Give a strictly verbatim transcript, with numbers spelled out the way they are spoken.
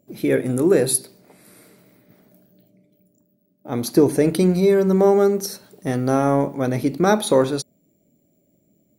here in the list. I'm still thinking here in the moment, and now when I hit map sources,